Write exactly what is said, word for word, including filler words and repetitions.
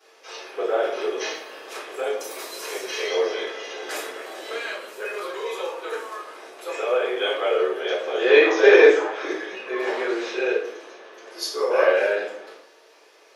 Was that good? Was that anything ordinary? Man, there goes a booze over there. So that you jumped right over me. I thought yeah, he did. He didn't give a shit. Just go on.